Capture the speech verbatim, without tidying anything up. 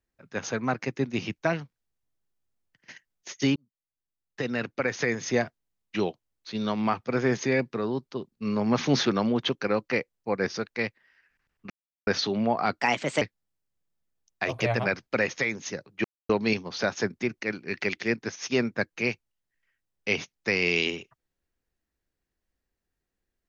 de hacer marketing digital sin tener presencia yo, sino más presencia de producto. No me funcionó mucho, creo que por eso es que resumo a K F C. Hay okay, que ajá. tener presencia yo, yo mismo, o sea, sentir que el, que el cliente sienta que este